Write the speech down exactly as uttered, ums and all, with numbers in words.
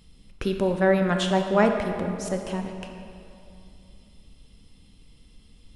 People very much like white people, said Kavik.